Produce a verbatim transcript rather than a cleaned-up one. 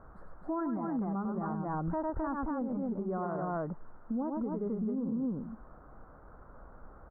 Horn nests among them, trespassing into the yard. What did this mean?